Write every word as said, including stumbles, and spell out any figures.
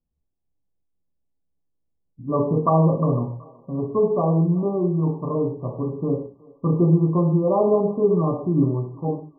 Lo que pasa, bueno, esto está en medio recta, porque, porque si se considera de alternativos,